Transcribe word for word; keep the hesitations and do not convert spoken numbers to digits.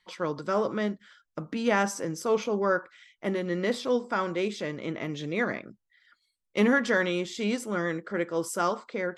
cultural development, a B S in social work, and an initial foundation in engineering. In her journey, she's learned critical self-care